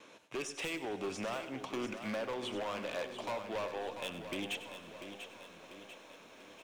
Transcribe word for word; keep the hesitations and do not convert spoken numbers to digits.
This table does not include medals won at club level and beach